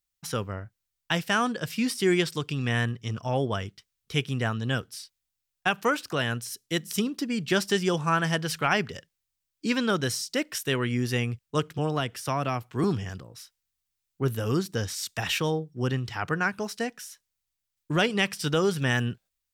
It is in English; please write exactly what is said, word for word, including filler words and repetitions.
Passover, I found a few serious-looking men in all white taking down the notes. At first glance, it seemed to be just as Johanna had described it, even though the sticks they were using looked more like sawed-off broom handles. Were those the special wooden tabernacle sticks? Right next to those men,